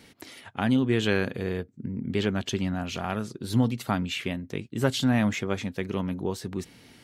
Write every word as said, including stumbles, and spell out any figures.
Anioł bierze, bierze naczynie na żar z modlitwami świętych. Zaczynają się właśnie te gromy, głosy błysku.